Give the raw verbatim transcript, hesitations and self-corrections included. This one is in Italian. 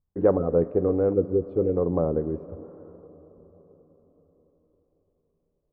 Chiamata perché non è una situazione normale questa.